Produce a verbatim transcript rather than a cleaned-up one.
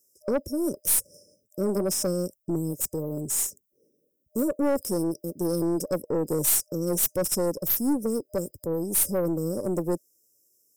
or perhaps I'm going to share my experience. Out walking at the end of August, I spotted a few white blackberries here and there on the wood.